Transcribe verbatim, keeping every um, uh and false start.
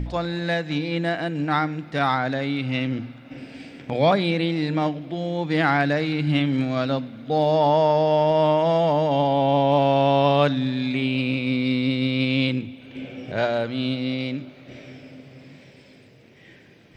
الذين أنعمت عليهم غير المغضوب عليهم ولا الضالين آمين.